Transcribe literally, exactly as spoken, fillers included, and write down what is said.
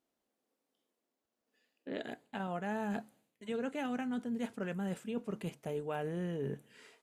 Eh, Ahora, yo creo que ahora no tendrías problema de frío porque está igual.